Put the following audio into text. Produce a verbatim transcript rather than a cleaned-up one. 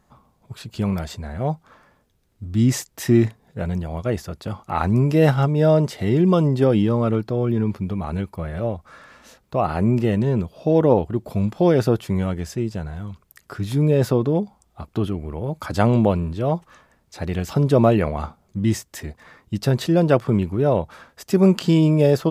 혹시 기억나시나요? 미스트라는 영화가 있었죠. 안개하면 제일 먼저 이 영화를 떠올리는 분도 많을 거예요. 또 안개는 호러 그리고 공포에서 중요하게 쓰이잖아요. 그 중에서도 압도적으로 가장 먼저 자리를 선점할 영화 미스트. 이천칠 년 작품이고요. 스티븐 킹의